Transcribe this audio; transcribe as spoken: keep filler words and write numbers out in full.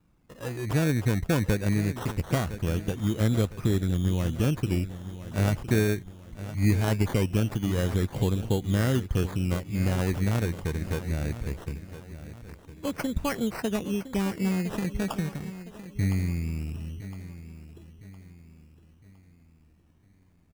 Identity is important, but I mean, it's just a fact, right? That you end up creating a new identity after you had this identity as a quote-unquote married person that now is not a quote-unquote married person. It's important so that you don't marry the same person again. Hmm.